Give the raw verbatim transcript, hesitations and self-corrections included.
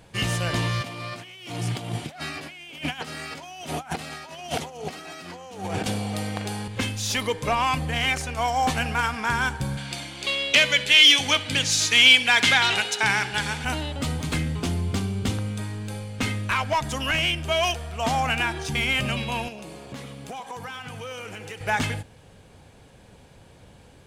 He said, please help me. Oh, oh, oh, oh. Sugar plum dancing all in my mind. Every day you whip me seemed like Valentine. I walk the rainbow, Lord, and I chain the moon. Walk around the world and get back before.